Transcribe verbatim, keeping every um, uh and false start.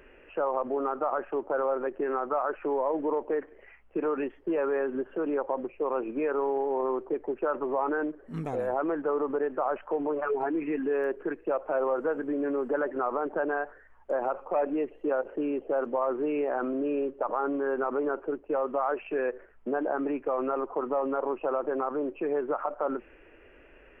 شاوهبونا داعش و پەروەردەکردنا داعش و ئەو گرۆپێک تیرۆریستی ئەوێ لە سووریا خوا بشۆ ڕەشگێر و تێکوشار بزانن هەمل دەورە بەرێ داعش کۆمبۆیان هەمیژی لە تورکیا پەروەردە دەبینن و گەلێک ناوەندتەنە هەفکاریە سیاسی سەربازی ئەمنی تەقان نابینە تورکیا و داعش نەل ئەمریکا و نەل کوردا و نەل ڕۆژهەڵاتێ نابین چه هێزە حتا